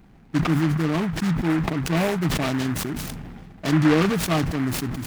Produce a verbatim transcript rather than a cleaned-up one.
because if the wrong people control the finances and the oversight on the city